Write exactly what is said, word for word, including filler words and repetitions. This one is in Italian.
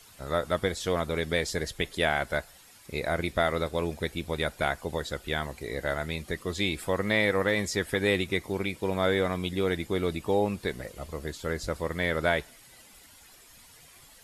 la, la persona dovrebbe essere specchiata e al riparo da qualunque tipo di attacco, poi sappiamo che è raramente così. Fornero, Renzi e Fedeli che curriculum avevano migliore di quello di Conte? Beh, la professoressa Fornero, dai,